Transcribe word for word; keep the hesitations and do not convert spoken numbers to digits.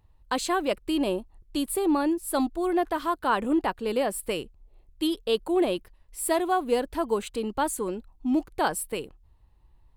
अशा व्यक्तीने तिचे मन संपूर्णतः काढून टाकलेले असते, ती एकूणएक सर्व व्यर्थ गोष्टींपासून मुक्त असते.